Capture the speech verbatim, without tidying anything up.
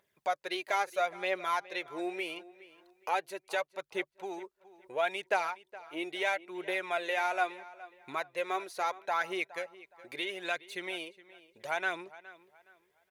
पत्रिका सब में मातृभूमि, अझचप्पथिप्पू, वनिता, इंडिया टुडे मलयालम, मध्यमम साप्ताहिक, गृहलक्ष्मी, धनम,